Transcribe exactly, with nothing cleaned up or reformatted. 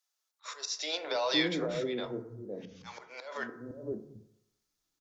pristine value to freedom and would never